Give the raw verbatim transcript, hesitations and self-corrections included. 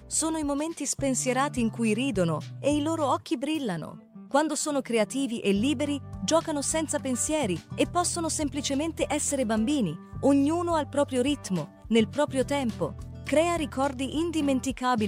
Sono i momenti spensierati in cui ridono e i loro occhi brillano. Quando sono creativi e liberi, giocano senza pensieri e possono semplicemente essere bambini, ognuno al proprio ritmo, nel proprio tempo. Crea ricordi indimenticabili